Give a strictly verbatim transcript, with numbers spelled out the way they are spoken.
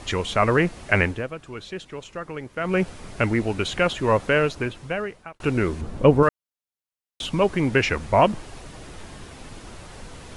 your salary and endeavor to assist your struggling family, and we will discuss your affairs this very afternoon over a smoking bishop, Bob.